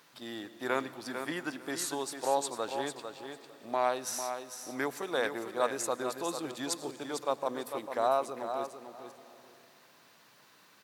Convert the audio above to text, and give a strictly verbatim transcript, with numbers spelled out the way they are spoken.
que tirando inclusive a vida de pessoas próximas da gente, mas o meu foi leve. Eu agradeço a Deus todos os dias por ter meu tratamento foi em casa, não